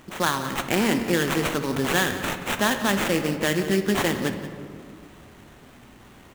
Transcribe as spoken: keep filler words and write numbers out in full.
flour, and irresistible desserts. Start by saving thirty-three percent with